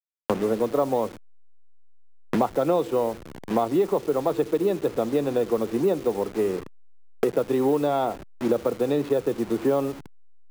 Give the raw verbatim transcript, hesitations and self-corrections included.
Nos encontramos más canosos, más viejos, pero más experientes también en el conocimiento, porque esta tribuna y la pertenencia a esta institución